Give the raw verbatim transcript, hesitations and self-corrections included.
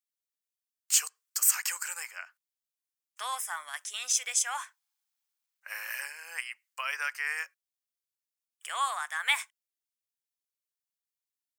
ちょっと先送らないか。父さんは禁酒でしょ。えー、一杯だけ。今日はダメ。